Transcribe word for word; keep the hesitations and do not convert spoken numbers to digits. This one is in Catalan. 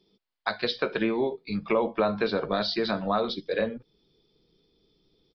Aquesta tribu inclou plantes herbàcies anuals i perennes.